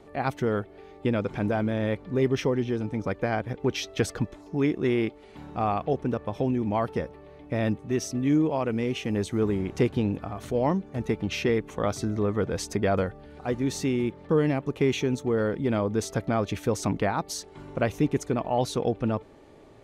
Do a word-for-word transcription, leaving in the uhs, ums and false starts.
after, you know, the pandemic, labor shortages and things like that, which just completely uh, opened up a whole new market. And this new automation is really taking uh, form and taking shape for us to deliver this together. I do see current applications where, you know, this technology fills some gaps, but I think it's going to also open up